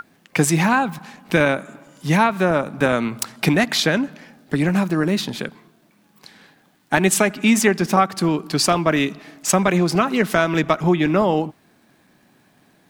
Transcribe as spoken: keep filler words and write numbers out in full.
Because you have the you have the, the connection, but you don't have the relationship. And it's like easier to talk to, to somebody, somebody who's not your family, but who you know.